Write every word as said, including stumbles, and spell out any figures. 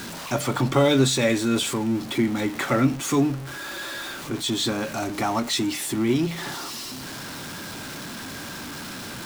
If I compare the size of this phone to my current phone, which is a, a Galaxy three,